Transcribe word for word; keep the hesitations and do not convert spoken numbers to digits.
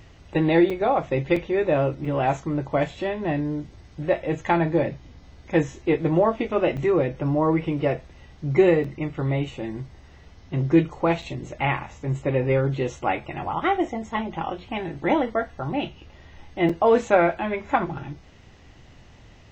then there you go. If they pick you, they'll you'll ask them the question, and th it's kind of good. Because the more people that do it, the more we can get good information and good questions asked, instead of they're just like, you know, well, I was in Scientology and it really worked for me. And O S A, I mean, come on.